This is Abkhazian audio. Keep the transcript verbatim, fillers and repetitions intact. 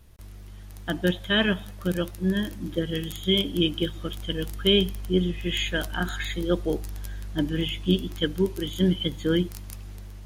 Абарҭ арахәқәа рыҟны дара рзы ҩагьых хәарҭарақәеи иржәыша ахши ыҟоуп. Абыржәгьы иҭабуп рзымҳәаӡои?